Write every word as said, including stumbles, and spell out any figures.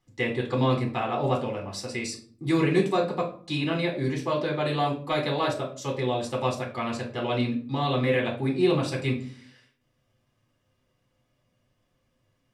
tilanteet, jotka maankin päällä ovat olemassa. Siis juuri nyt vaikkapa Kiinan ja Yhdysvaltojen välillä on kaikenlaista sotilaallista vastakkainasettelua niin maalla, merellä kuin ilmassakin.